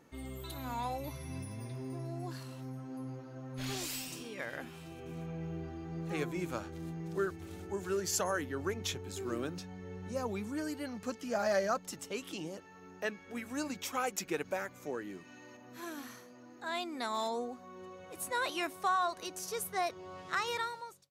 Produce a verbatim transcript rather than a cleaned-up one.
Oh. Oh. Oh dear. Hey, Aviva. We're we're really sorry your ring chip is ruined. Yeah, we really didn't put the eye up to taking it. And we really tried to get it back for you. I know. It's not your fault. It's just that I had almost...